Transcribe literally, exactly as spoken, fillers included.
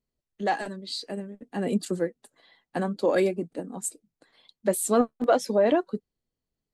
لا انا مش انا انا انتروفيرت. انا انطوائيه جدا اصلا. بس وانا بقى صغيره كنت